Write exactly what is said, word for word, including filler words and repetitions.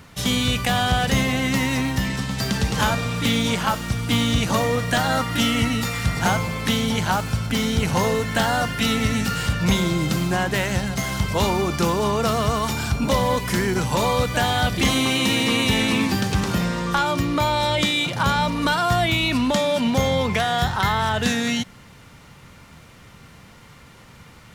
光るハッピーハッピーホタピーハッピーハッピーホタピーみんなで踊ろう僕ホタピー甘い甘い桃がある